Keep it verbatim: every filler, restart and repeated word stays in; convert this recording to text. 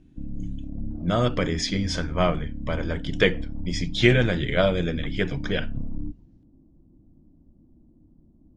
Nada parecía insalvable para el arquitecto, ni siquiera la llegada de la energía nuclear.